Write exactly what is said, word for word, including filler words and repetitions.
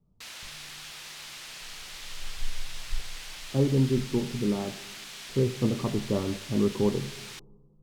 Aidan was brought to the lab, placed on the copper stand, and recorded.